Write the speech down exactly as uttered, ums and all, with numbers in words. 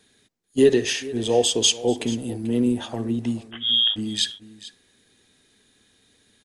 Yiddish is also spoken in many Haredi communities.